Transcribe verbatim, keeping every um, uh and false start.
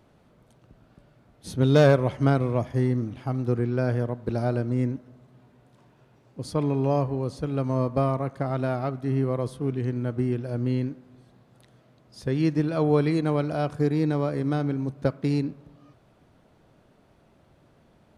بسم الله الرحمن الرحيم. الحمد لله رب العالمين، وصلى الله وسلم وبارك على عبده ورسوله النبي الأمين سيد الأولين والآخرين وإمام المتقين